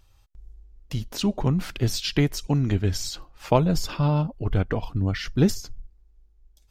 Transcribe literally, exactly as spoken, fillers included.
Die Zukunft ist stets ungewiss, volles Haar oder doch nur Spliss?